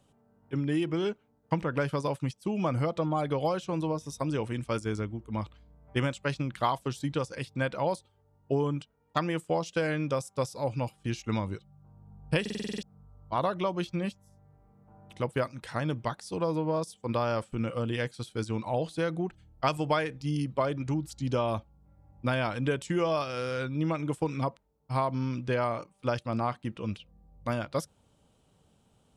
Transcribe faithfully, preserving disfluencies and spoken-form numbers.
im Nebel. Kommt da gleich was auf mich zu, man hört dann mal Geräusche und sowas. Das haben sie auf jeden Fall sehr, sehr gut gemacht. Dementsprechend grafisch sieht das echt nett aus und kann mir vorstellen, dass das auch noch viel schlimmer wird. Technisch war da, glaube ich, nichts. Ich glaube, wir hatten keine Bugs oder sowas. Von daher für eine Early Access Version auch sehr gut. Aber wobei die beiden Dudes, die da, naja, in der Tür äh, niemanden gefunden hab, haben, der vielleicht mal nachgibt und, naja, das